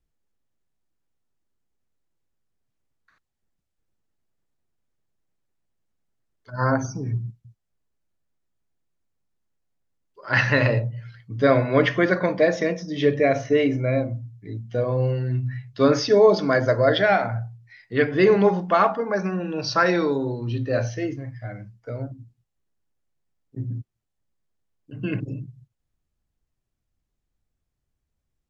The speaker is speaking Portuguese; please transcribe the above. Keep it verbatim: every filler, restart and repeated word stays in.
Ah, sim. É. Então, um monte de coisa acontece antes do G T A seis, né? Então, tô ansioso, mas agora já, já veio um novo papo, mas não, não sai o G T A seis, né, cara? Então,